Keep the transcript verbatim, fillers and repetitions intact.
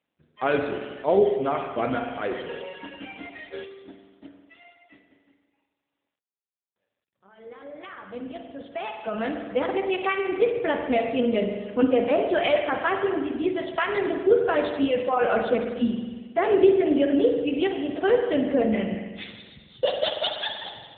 Also, auf nach Wanne-Eickel. Oh la la, wenn wir zu spät kommen, werden wir keinen Sitzplatz mehr finden und eventuell verpassen Sie dieses spannende Fußballspiel voll, Olszewski. Dann wissen wir nicht, wie wir Sie trösten können.